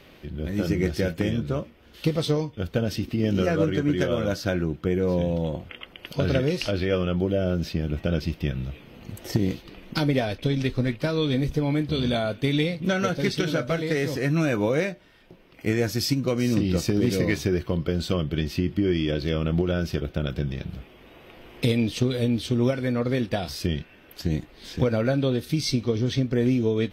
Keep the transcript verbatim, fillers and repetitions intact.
Me dice que esté atento. ¿Qué pasó? Lo están asistiendo. Y algo en temita con la salud, pero... Sí. ¿Otra ha, vez? Ha llegado una ambulancia, lo están asistiendo. Sí. Ah, mira, estoy desconectado de, en este momento de la tele. No, no, es que esto esa parte es, es nuevo, ¿eh? Es de hace cinco minutos. Sí, se pero... dice que se descompensó en principio y ha llegado una ambulancia, lo están atendiendo. En su, en su lugar de Nordelta. Sí, sí, sí. Bueno, hablando de físico, yo siempre digo,